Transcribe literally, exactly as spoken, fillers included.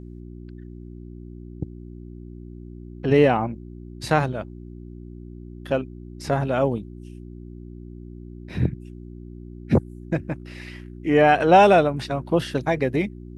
ليه يا عم؟ سهلة. خل... سهلة أوي. يا لا لا لا، مش هنخش الحاجة دي.